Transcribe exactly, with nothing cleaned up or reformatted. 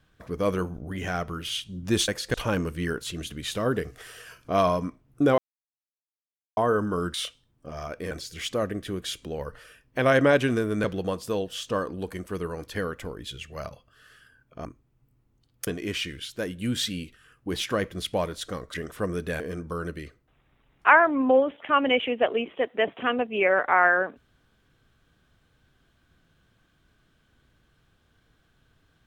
with other rehabbers this next time of year it seems to be starting. Um, now, are emerged, uh, and they're starting to explore. And I imagine in the Nebula months, they'll start looking for their own territories as well. Um, and issues that you see with striped and spotted skunk from the den in Burnaby. Our most common issues, at least at this time of year, are